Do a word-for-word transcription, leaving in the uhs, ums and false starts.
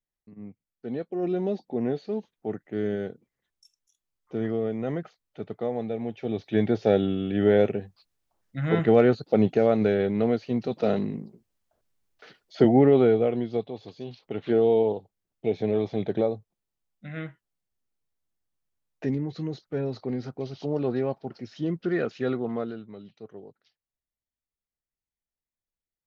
Mm, Tenía problemas con eso porque, te digo, en Amex te tocaba mandar mucho a los clientes al I B R, porque Ujú. varios se paniqueaban de no me siento tan seguro de dar mis datos así, prefiero presionarlos en el teclado. Ujú. Teníamos unos pedos con esa cosa, cómo lo lleva, porque siempre hacía algo mal el maldito robot.